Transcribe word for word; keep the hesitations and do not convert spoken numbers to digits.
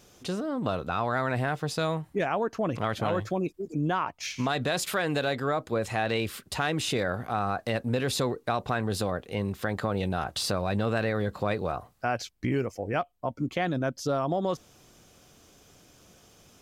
which is about an hour, hour and a half or so. Yeah, hour twenty. Hour twenty. Hour twenty through the notch. My best friend that I grew up with had a f- timeshare uh, at Mitterso Alpine Resort in Franconia Notch, so I know that area quite well. That's beautiful. Yep, up in Canyon. That's uh, I'm almost